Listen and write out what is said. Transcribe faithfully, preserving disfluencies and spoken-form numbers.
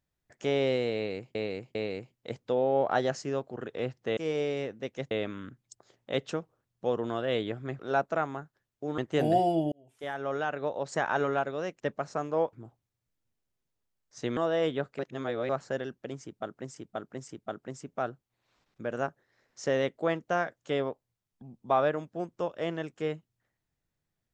que eh, eh, esto haya sido ocurri- este, que, de que esté em, hecho por uno de ellos mismos. La trama, uno entiende Uh, que a lo largo, o sea, a lo largo de que esté pasando, no, si uno de ellos, que va a ser el principal, principal, principal, principal, ¿verdad? Se dé cuenta que va a haber un punto en el que